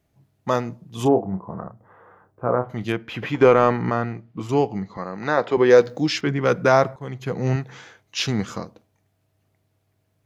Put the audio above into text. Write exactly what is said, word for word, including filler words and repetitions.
من ذوق میکنم. طرف میگه پیپی دارم، من ذوق میکنم. نه، تو باید گوش بدی و درک کنی که اون چی میخواد.